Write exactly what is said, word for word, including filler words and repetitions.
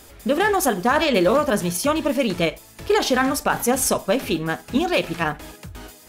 Dovranno salutare le loro trasmissioni preferite, che lasceranno spazio a soap e film in replica.